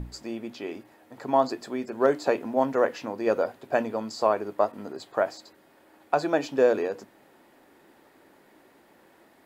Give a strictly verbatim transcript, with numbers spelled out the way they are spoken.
to the E V G and commands it to either rotate in one direction or the other, depending on the side of the button that is pressed. As we mentioned earlier, the